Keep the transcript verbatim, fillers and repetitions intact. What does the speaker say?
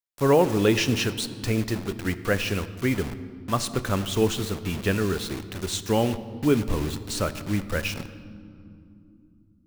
For all relationships tainted with repression of freedom must become sources of degeneracy to the strong who impose such repression.